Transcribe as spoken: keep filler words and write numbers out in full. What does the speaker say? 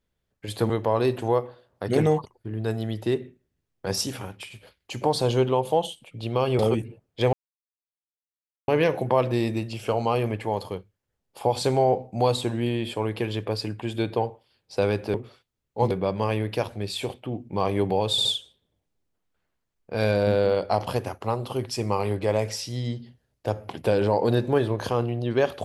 Justement, me parler, tu vois, à Mais quel non. point l'unanimité. Bah si, frère, tu, tu penses à un jeu de l'enfance, tu te dis Mario Bah entre eux. oui. J'aimerais bien qu'on parle des, des différents Mario, mais tu vois, entre eux. Forcément, moi, celui sur lequel j'ai passé le plus de temps, ça va être euh, entre, bah, Mario Kart, mais surtout Mario Bros. Euh, après, t'as plein de trucs, tu sais, Mario Galaxy. T'as, t'as- genre, honnêtement, ils ont créé un univers